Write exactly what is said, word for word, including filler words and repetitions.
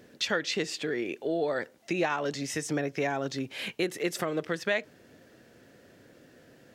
church history or theology, systematic theology. It's it's from the perspective